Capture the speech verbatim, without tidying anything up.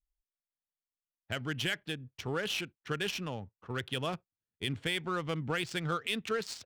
have rejected traditional curricula in favor of embracing her interests